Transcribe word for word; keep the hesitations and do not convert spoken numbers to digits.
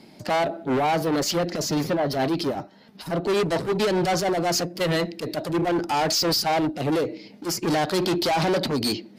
Was नसीहत का सिलसिला जारी किया। हर कोई बखूबी अंदाजा लगा सकते हैं कि तकरीबन आठ सौ साल पहले इस इलाके की क्या हालत होगी।